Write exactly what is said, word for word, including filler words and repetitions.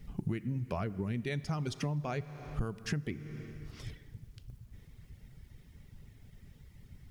Written by Roy and Dan Thomas, drawn by Herb Trimpe.